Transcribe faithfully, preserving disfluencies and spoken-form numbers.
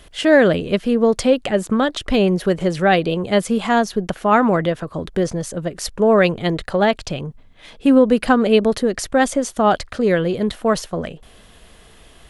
Surely, if he will take as much pains with his writing as he has with the far more difficult business of exploring and collecting, he will become able to express his thought clearly and forcefully.